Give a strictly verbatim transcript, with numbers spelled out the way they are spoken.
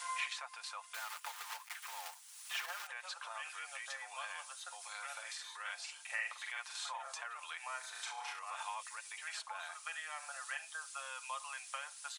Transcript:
She sat herself down upon the rocky floor, shook the dense cloud of her beautiful hair over her face and breast, and began to sob terribly in the torture of a heart-rending despair. For the video, I'm going to render the model in both the